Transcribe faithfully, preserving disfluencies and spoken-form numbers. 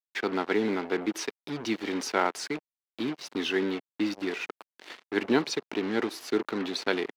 еще одновременно добиться и дифференциации, и снижения издержек. Вернемся к примеру с цирком Дю Солей.